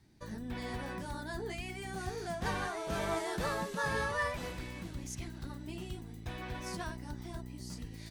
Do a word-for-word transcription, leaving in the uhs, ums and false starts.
I'm never gonna leave you alone. I am on my way. You always count on me when I struggle, I'll help you see.